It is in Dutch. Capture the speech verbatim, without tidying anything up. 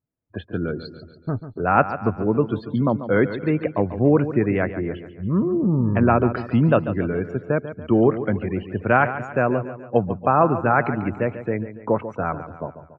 er te luisteren. Laat bijvoorbeeld dus iemand uitspreken alvorens je reageert. Hmm. En laat ook zien dat je geluisterd hebt door een gerichte vraag te stellen of bepaalde zaken die gezegd zijn kort samen te vatten.